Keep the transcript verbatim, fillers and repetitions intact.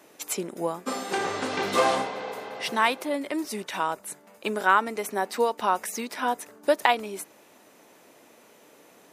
zehn Uhr. Schneiteln im Südharz. Im Rahmen des Naturparks Südharz wird eine Historie